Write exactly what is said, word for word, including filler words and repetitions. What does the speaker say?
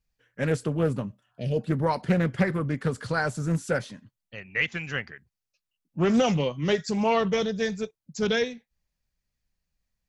And it's the wisdom. I hope you brought pen and paper because class is in session. And Nathan Drinkard. Remember, make tomorrow better than t- today.